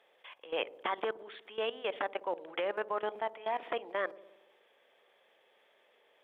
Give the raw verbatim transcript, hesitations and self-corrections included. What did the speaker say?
E, talde guztiei esateko gure borondatea zein dan.